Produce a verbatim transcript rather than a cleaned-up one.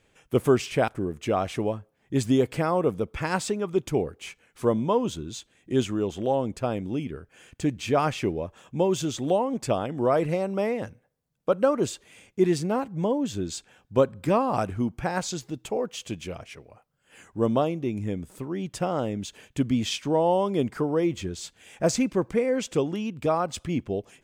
The first chapter of Joshua is the account of the passing of the torch from Moses, Israel's longtime leader, to Joshua, Moses' longtime right-hand man. But notice, it is not Moses, but God who passes the torch to Joshua, reminding him three times to be strong and courageous as he prepares to lead God's people